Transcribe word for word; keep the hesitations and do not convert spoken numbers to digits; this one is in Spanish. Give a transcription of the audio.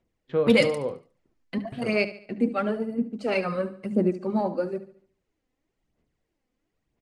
Yo, Mire, yo, no yo, sé, tipo, no sé si escucha, digamos, en series como Gossip